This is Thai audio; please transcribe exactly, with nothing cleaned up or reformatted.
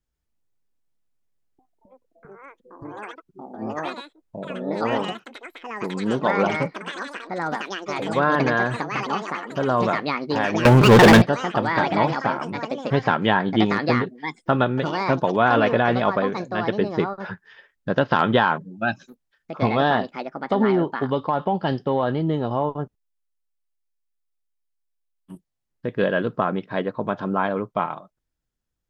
ผมนึกออกแล้วถ้าเราแบบผมว่านะถ้าเราแบบแผนน้องโน้ตแต่มันก็จำกัดน้องสามให้สามอย่างจริงๆถ้ามันไม่ถ้าบอกว่าอะไรก็ได้นี่เอาไปน่าจะเป็นสิบแต่ถ้าสามอย่างผมว่าผมว่าต้องมีอุปกรณ์ป้องกันตัวนิดนึงอะเพราะจะเกิดอะไรหรือเปล่ามีใครจะเข้ามาทำร้ายเราหรือเปล่า